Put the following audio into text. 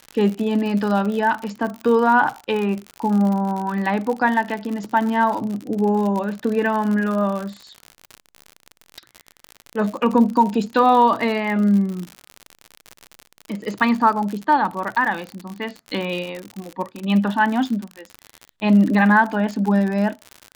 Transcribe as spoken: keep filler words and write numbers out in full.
que tiene todavía, está toda eh, como en la época en la que aquí en España hubo, estuvieron los, los lo conquistó, eh, España estaba conquistada por árabes, entonces, eh, como por quinientos años, entonces en Granada todavía se puede ver